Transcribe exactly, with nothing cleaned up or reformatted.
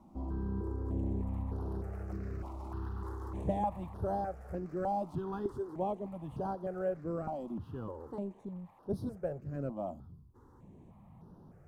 Kathy Kraft, congratulations. Welcome to the Shotgun Red Variety Show. Thank you. This has been kind of a